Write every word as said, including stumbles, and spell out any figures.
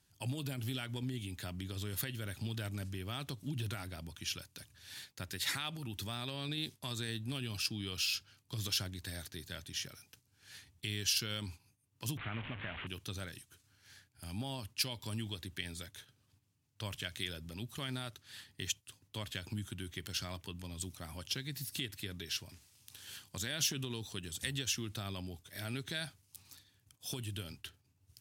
A modern világban még inkább igaz, hogy a fegyverek modernebbé váltak, úgy drágábbak is lettek. Tehát egy háborút vállalni az egy nagyon súlyos gazdasági tehertételt is jelent. És az ukránoknak elfogyott az erejük. Ma csak a nyugati pénzek tartják életben Ukrajnát, és tartják működőképes állapotban az ukrán hadsereget. Itt két kérdés van. Az első dolog, hogy az Egyesült Államok elnöke hogy dönt.